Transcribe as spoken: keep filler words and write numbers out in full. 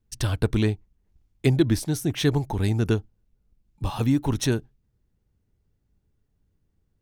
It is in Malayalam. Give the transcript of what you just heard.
സ്റ്റാർട്ടപ്പിലെ എന്റെ ബിസിനസ്സ് നിക്ഷേപം കുറയുന്നത് ഭാവിയെക്കുറിച്ച്